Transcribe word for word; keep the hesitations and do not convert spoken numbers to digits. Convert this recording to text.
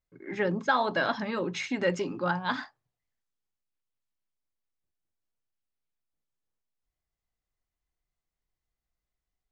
人造的很有趣的景观啊。